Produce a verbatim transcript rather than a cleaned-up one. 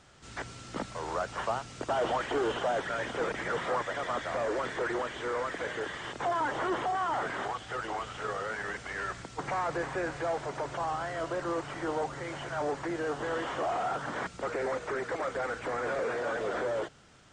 Roger, five. five one two is five nine seven uniform, come up uh, one thirty-one zero on Victor. Four, two four! one thirty-one zero, ready, read me here. Papa, this is Delta Papa. I am en route to your location. I will be there very soon. Okay, one three, come on down and join us.